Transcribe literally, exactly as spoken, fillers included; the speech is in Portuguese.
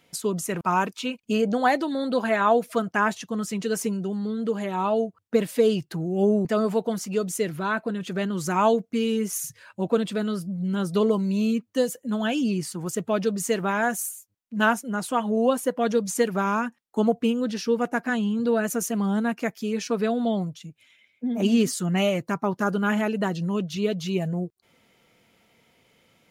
sua observar arte, e não é do mundo real fantástico no sentido assim, do mundo real perfeito, ou então eu vou conseguir observar quando eu estiver nos Alpes, ou quando eu estiver nos, nas Dolomitas, não é isso. Você pode observar na, na sua rua, você pode observar como o pingo de chuva está caindo essa semana, que aqui choveu um monte. Uhum. É isso, né? Está pautado na realidade, no dia a dia, no